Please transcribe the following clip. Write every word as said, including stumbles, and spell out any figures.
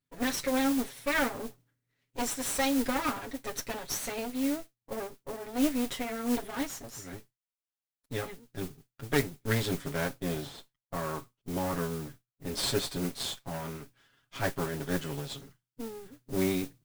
messed around with Pharaoh is the same God that's going to save you or, or leave you to your own devices. Right. Yeah, and a big reason for that is our modern insistence on hyper-individualism. Mm-hmm. We